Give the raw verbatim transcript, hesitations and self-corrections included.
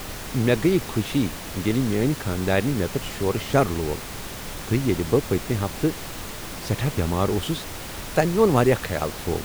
मे गई खुशी ये मान खानदारनी मे पर शोर शर लोग तो ये बह पत्मे हफ्त सठा बेमार ओसुस तम मेन वारिया ख्याल थोव